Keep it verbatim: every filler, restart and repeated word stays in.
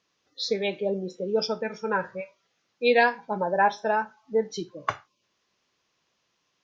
Se ve que el misterioso personaje era la madrastra del chico.